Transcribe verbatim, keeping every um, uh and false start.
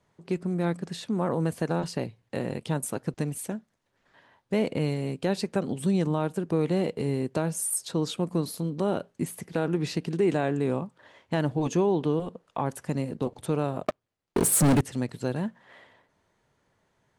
Çok yakın bir arkadaşım var. O mesela şey, e, kendisi akademisyen ve e, gerçekten uzun yıllardır böyle e, ders çalışma konusunda istikrarlı bir şekilde ilerliyor. Yani hoca oldu artık, hani doktora sını bitirmek üzere.